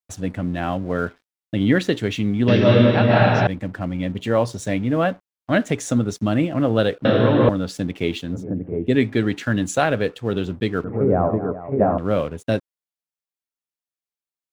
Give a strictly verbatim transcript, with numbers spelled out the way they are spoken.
passive income now where, like in your situation, you like you have passive income coming in, but you're also saying, you know what? I'm going to take some of this money. I'm going to let it grow more in those syndications, get a good return inside of it to where there's a bigger payout down the road. Is that